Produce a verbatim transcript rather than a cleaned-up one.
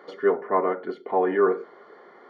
industrial product is polyurethane.